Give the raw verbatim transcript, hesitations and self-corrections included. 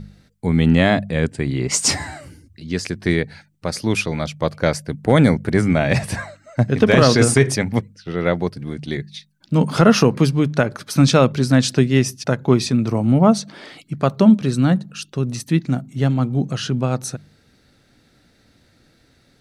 У меня это есть. Если ты послушал наш подкаст и понял, признай это. Это и правда. Дальше с этим уже работать будет легче. Ну, хорошо, пусть будет так. Сначала признать, что есть такой синдром у вас, и потом признать, что действительно я могу ошибаться.